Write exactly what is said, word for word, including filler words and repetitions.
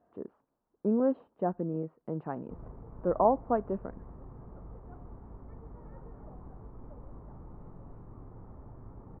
English, Japanese, and Chinese. They're all quite different.